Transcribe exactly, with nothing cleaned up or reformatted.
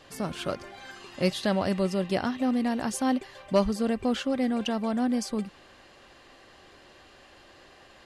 سار شد. اجتماع بزرگ اهل من العسل با حضور پرشور نوجوانان سوگ